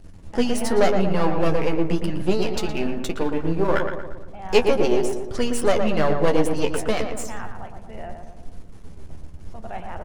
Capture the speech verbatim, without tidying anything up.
Please to let me know whether it would be convenient to you to go to New York. If it is, please let me know what is the expense. Like this, so that I had